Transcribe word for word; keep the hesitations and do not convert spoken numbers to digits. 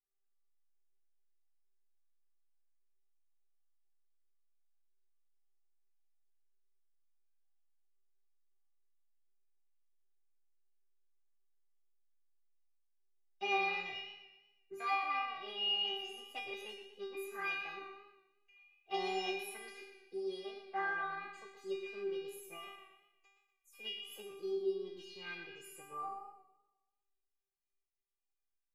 Ee, zaten e, fiziksel özellikleri saydım. Ee, sana çok iyi davranan, çok yakın birisi. Sürekli senin iyiliğini düşünen birisi bu.